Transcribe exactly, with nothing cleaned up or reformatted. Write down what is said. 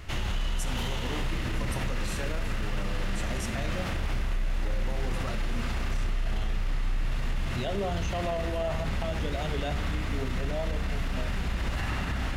مثلا هو اوروبي ففقد الشغف ومش عايز حاجه وبوظ بقى الدنيا. يلا ان شاء الله هو اهم حاجه الان الاهلي والهلال